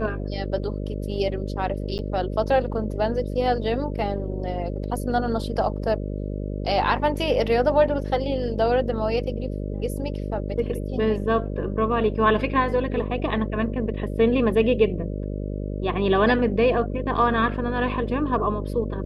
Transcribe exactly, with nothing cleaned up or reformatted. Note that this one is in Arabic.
يعني بدوخ كتير مش عارف ايه. فالفترة اللي كنت بنزل فيها الجيم كان كنت حاسة ان انا نشيطة اكتر. آه، عارفة انت الرياضة برضو بتخلي الدورة الدموية تجري في جسمك، فك- فبتحسي ان بالظبط، برافو عليكي. وعلى فكره عايزه اقول لك على حاجه، انا كمان كانت بتحسن لي مزاجي جدا. يعني لو انا متضايقه وكده، اه انا عارفه ان انا رايحه الجيم هبقى مبسوطه.